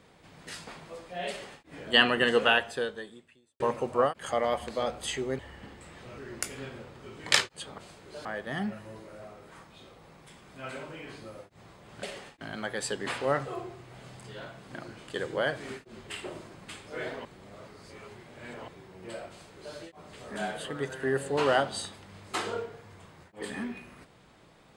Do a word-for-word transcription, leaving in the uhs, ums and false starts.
Okay. Again, we're going to go back to the E P sparkle brush, cut off about two inches. Tie it in. And like I said before, you know, get it wet. It's going to be three or four wraps. Get in.